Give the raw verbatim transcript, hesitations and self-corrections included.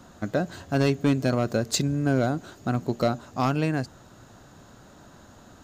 అట అది అయిపోయిన తర్వాత చిన్నగా మనకు ఒక ఆన్లైన్